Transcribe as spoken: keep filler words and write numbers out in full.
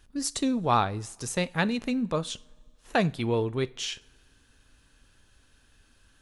was too wise to say anything but, "Thank you, old witch."